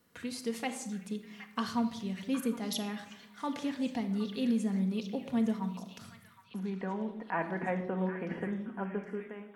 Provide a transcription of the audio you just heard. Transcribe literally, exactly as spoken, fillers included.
plus de facilité à remplir les étagères, remplir les paniers et les amener au point de rencontre. We don't advertise the location of the food bank.